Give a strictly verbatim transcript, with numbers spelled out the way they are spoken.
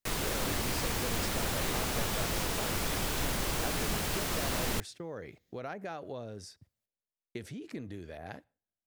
Story. What I got was, if he can do that,